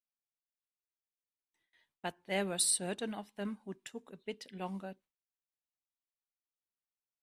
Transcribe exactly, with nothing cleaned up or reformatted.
But there were certain of them who took a bit longer.